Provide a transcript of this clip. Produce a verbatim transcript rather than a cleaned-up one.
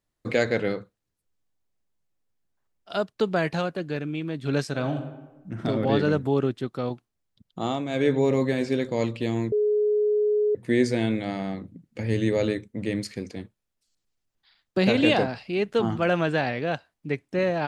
तो क्या कर रहे हो? अब तो बैठा हुआ था, गर्मी में झुलस रहा हूँ। तो बहुत अरे ज़्यादा भाई। बोर हो चुका हूँ। हाँ, मैं भी बोर हो गया इसीलिए कॉल किया हूँ। क्विज एंड पहेली वाले गेम्स खेलते हैं। क्या कहते पहेलिया, हो? ये तो हाँ। बड़ा मज़ा आएगा। देखते हैं